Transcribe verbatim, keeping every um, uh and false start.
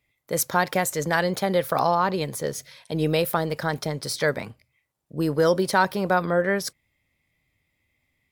This podcast is not intended for all audiences, and you may find the content disturbing. We will be talking about murders.